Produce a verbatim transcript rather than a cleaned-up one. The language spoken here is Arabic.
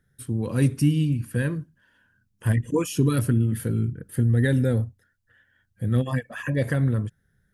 واي تي، فاهم؟ هيخشوا بقى في ال- في ال- في المجال ده، ان هو هيبقى حاجه كامله.